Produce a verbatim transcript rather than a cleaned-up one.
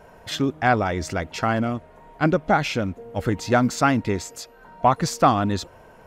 allies like China and the passion of its young scientists, Pakistan is